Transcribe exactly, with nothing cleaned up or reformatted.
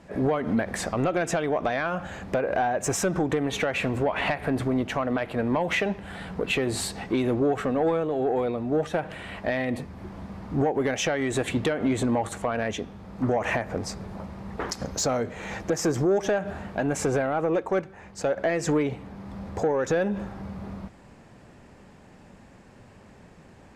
won't mix. I'm not going to tell you what they are, but uh, it's a simple demonstration of what happens when you're trying to make an emulsion, which is either water and oil or oil and water. And what we're going to show you is if you don't use an emulsifying agent, what happens. So this is water and this is our other liquid. So as we pour it in,